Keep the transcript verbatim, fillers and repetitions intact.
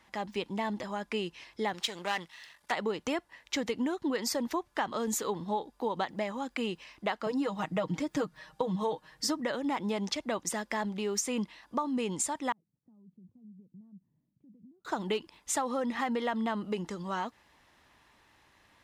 Cam Việt Nam tại Hoa Kỳ làm trưởng đoàn. Tại buổi tiếp, Chủ tịch nước Nguyễn Xuân Phúc cảm ơn sự ủng hộ của bạn bè Hoa Kỳ đã có nhiều hoạt động thiết thực, ủng hộ, giúp đỡ nạn nhân chất độc da cam dioxin, bom mìn sót lại sau chiến tranh Việt Nam. Chủ tịch nước khẳng định sau hơn hai mươi lăm năm bình thường hóa